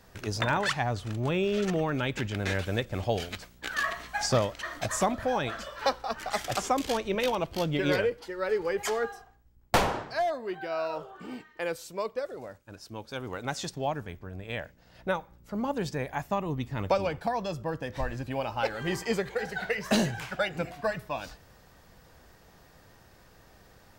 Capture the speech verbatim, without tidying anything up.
is now it has way more nitrogen in there than it can hold. So at some point, at some point, you may want to plug your Get ear. Ready? Get ready. Wait for it. There we go. And it's smoked everywhere. And it smokes everywhere. And that's just water vapor in the air. Now, for Mother's Day, I thought it would be kind of By cool. the way, Carl does birthday parties if you want to hire him. He's, he's, a, he's, a, he's, a, he's a great, great, great fun.